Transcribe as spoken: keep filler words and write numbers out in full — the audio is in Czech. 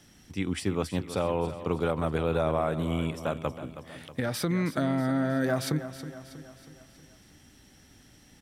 Ty už si vlastně psal program na vyhledávání startupů. Já jsem, já jsem, já jsem, já jsem